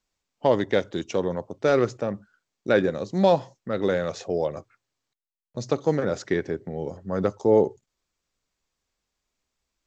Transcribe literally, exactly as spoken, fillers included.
Havi kettő csalónapot terveztem, legyen az ma, meg legyen az holnap. Azt akkor mi lesz két hét múlva? Majd akkor